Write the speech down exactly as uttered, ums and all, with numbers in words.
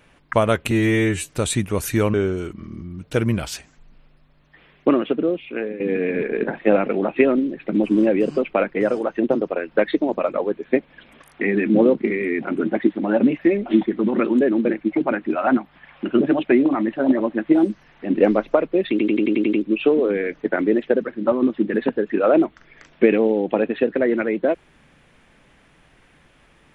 para que esta situación eh, terminase? Bueno, nosotros, eh, hacia la regulación, estamos muy abiertos para que haya regulación tanto para el taxi como para la V T C, eh, de modo que tanto el taxi se modernice y que todo redunde en un beneficio para el ciudadano. Nosotros hemos pedido una mesa de negociación entre ambas partes, incluso eh, que también esté representado los intereses del ciudadano, pero parece ser que la Generalitat